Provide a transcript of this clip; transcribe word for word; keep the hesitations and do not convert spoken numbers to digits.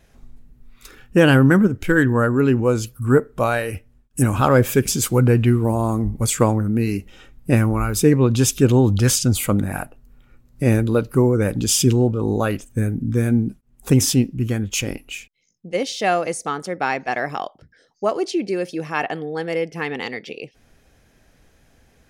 Yeah, and I remember the period where I really was gripped by, you know, how do I fix this? What did I do wrong? What's wrong with me? And when I was able to just get a little distance from that and let go of that and just see a little bit of light, then then things began to change. This show is sponsored by BetterHelp. What would you do if you had unlimited time and energy?